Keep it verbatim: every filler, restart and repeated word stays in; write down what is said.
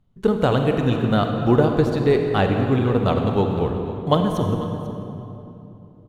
ചിത്രം തളം കെട്ടി നിൽക്കുന്ന ബുഡാപെസ്റ്റിന്റെ അരികുകളിലൂടെ നടന്നു പോകുമ്പോൾ മനസ്സൊന്നും